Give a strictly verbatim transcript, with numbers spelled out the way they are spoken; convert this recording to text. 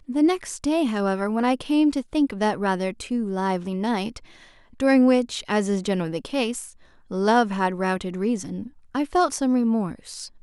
The next day, however, when I came to think of that rather too lively night, during which, as is generally the case, love had routed reason, I felt some remorse.